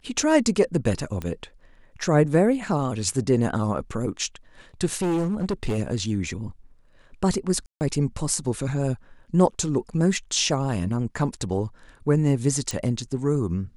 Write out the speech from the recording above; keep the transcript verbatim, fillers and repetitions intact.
He tried to get the better of it, tried very hard as the dinner hour approached, to feel and appear as usual. But it was quite impossible for her not to look most shy and uncomfortable when their visitor entered the room.